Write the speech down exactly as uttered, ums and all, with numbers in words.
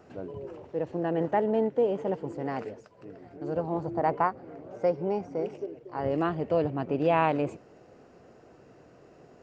Dale. Pero fundamentalmente es a los funcionarios. Nosotros vamos a estar acá seis meses, además de todos los materiales